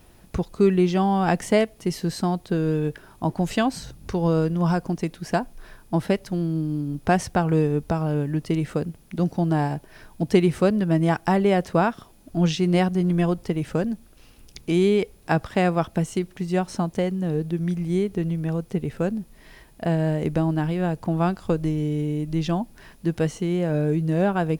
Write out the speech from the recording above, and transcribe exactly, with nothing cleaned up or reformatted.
pour que les gens acceptent et se sentent euh, en confiance pour euh, nous raconter tout ça. En fait, on passe par le, par le téléphone. Donc, on, a, on téléphone de manière aléatoire. On génère des numéros de téléphone. Et après avoir passé plusieurs centaines de milliers de numéros de téléphone, euh, et ben on arrive à convaincre des, des gens de passer euh, une heure avec